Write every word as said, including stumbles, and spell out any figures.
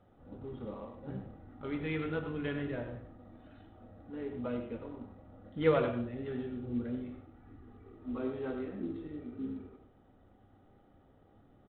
दूसरा अभी तो ये बंदा दूध लेने जा रहा है। नहीं बाइक कह रहा हूँ, ये वाले बंदे हैं जो जो घूम रहे हैं, बाइक में जा रही है नीचे।